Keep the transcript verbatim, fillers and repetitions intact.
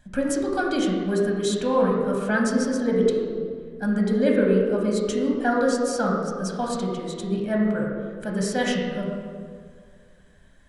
The principal condition was the restoring of Francis's liberty and the delivery of his two eldest sons as hostages to the emperor for the cession of